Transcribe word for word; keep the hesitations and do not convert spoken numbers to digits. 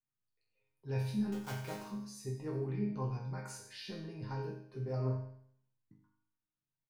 La finale à quatre s'est déroulée dans la Max-Schmeling-Halle de Berlin.